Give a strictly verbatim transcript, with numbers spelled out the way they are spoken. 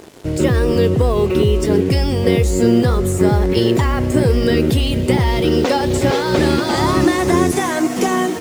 장을 보기 전 끝낼 순 없어 이 아픔을 기다린 것처럼